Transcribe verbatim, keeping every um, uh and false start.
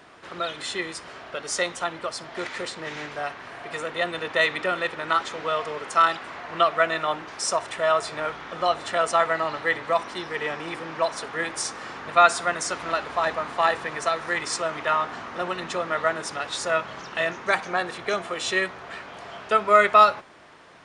promoting shoes, but at the same time you've got some good cushioning in there, because at the end of the day we don't live in a natural world all the time. We're not running on soft trails, you know. A lot of the trails I run on are really rocky, really uneven, lots of roots. If I was to run in something like the five on five fingers, that would really slow me down and I wouldn't enjoy my run as much. So I recommend, if you're going for a shoe, don't worry about